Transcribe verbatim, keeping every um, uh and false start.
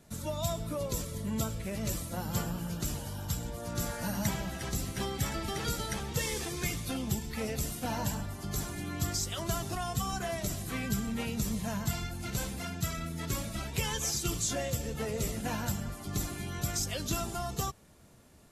Poco más que fa. Dimmi tu che fa, se un altro amore finirà, che succederà se il giorno dopo